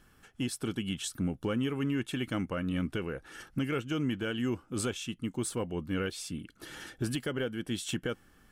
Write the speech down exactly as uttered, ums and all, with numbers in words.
и стратегическому планированию телекомпании эн тэ вэ. Награжден медалью «Защитнику свободной России». С декабря две тысячи пятого